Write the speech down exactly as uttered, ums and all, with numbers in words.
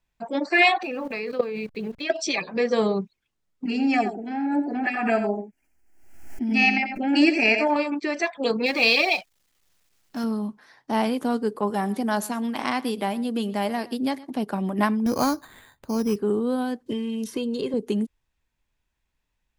Không khác thì lúc đấy rồi tính tiếp chị ạ. Bây giờ nghĩ nhiều cũng cũng đau đầu. Nghe em em cũng nghĩ thế thôi, nhưng chưa chắc được như thế. Ừ, đấy thì thôi cứ cố gắng cho nó xong đã, thì đấy như mình thấy là ít nhất cũng phải còn một năm nữa. Thôi thì cứ ừm, suy nghĩ rồi tính